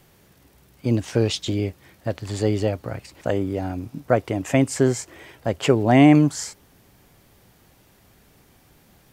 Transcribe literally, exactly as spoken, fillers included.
in the first year that the disease outbreaks. They um, break down fences, they kill lambs.